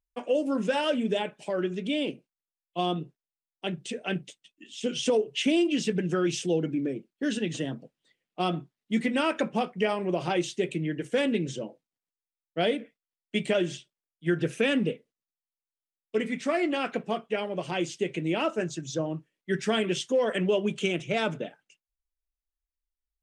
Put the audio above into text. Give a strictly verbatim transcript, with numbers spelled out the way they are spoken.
overvalue that part of the game. Um, unt- unt- so, so changes have been very slow to be made. Here's an example. Um, you can knock a puck down with a high stick in your defending zone, right? Because you're defending. But if you try and knock a puck down with a high stick in the offensive zone, you're trying to score, and well, we can't have that.